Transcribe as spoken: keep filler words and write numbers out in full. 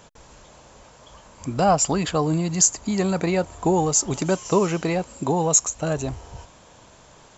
Да, слышал, у нее действительно приятный голос, у тебя тоже приятный голос кстати